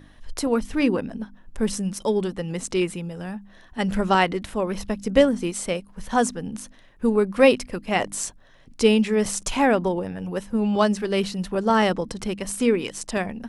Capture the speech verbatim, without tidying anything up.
Two or three women, persons older than Miss Daisy Miller, and provided for respectability's sake with husbands, who were great coquettes, dangerous, terrible women with whom one's relations were liable to take a serious turn.